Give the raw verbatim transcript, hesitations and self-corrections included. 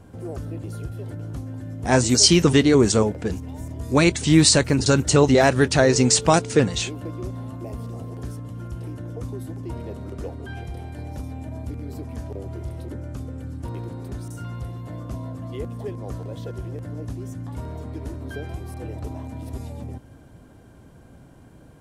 As you see, the video is open. Wait few seconds until the advertising spot finish.